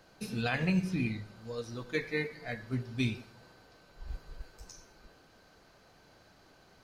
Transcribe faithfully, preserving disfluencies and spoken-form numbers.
Its landing field was located at Whitby.